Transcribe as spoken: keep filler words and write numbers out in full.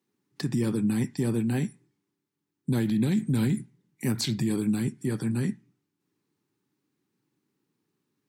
to the other knight the other night. Nighty-night, knight, answered the other knight the other night.